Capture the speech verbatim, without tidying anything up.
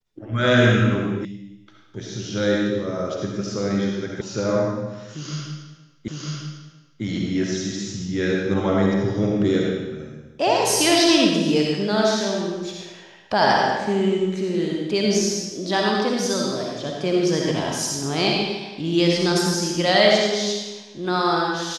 humano e depois sujeito às tentações da corrupção e assistir-se-ia normalmente corromper. É, se hoje em dia que nós somos, pá, que, que temos, já não temos a lei, já temos a graça, não é? E as nossas igrejas, nós